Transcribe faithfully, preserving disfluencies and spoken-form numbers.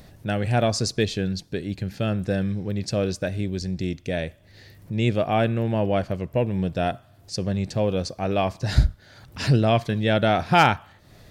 Now, we had our suspicions, but he confirmed them when he told us that he was indeed gay. Neither I nor my wife have a problem with that, so when he told us, I laughed I laughed and yelled out, "Ha!